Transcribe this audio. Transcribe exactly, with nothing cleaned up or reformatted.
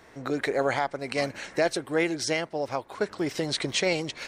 good could ever happen again. That's a great example of how quickly things can change